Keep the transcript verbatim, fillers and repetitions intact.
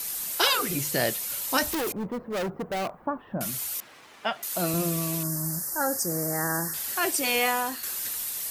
Oh, he said, I thought you just wrote about fashion. Uh-oh. Oh dear. Oh dear.